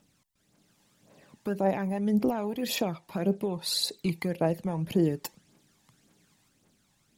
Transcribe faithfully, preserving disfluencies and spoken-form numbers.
Byddai angen mynd lawr i'r siop ar y bws i gyrraedd mewn pryd.